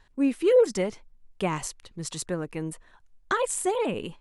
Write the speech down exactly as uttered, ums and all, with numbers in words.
"Refused it?" gasped Mister Spillikins. "I say!"